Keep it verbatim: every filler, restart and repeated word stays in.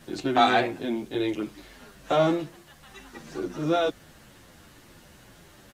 is living in, in, in England. Um, that